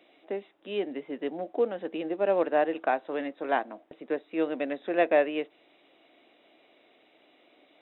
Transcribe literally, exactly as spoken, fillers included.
quien desde Temuco nos atiende para abordar el caso venezolano. La situación en Venezuela cada día